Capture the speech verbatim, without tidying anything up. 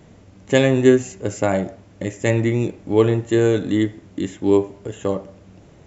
challenges aside extending volunteer leave is worth a shot